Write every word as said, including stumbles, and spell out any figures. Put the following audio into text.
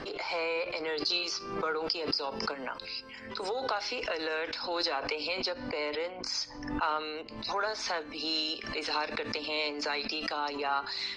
है एनर्जीज बड़ों की एब्जॉर्ब करना, तो वो काफ़ी अलर्ट हो जाते हैं जब पेरेंट्स थोड़ा सा भी इजहार करते हैं एंजाइटी का या